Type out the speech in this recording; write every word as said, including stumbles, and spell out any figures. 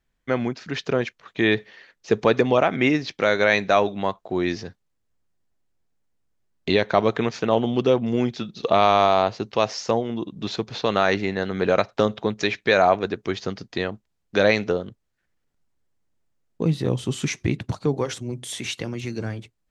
É muito frustrante, porque você pode demorar meses pra grindar alguma coisa. E acaba que no final não muda muito a situação do, do seu personagem, né? Não melhora tanto quanto você esperava depois de tanto tempo grindando. Pois é, eu sou suspeito porque eu gosto muito de sistemas de grind.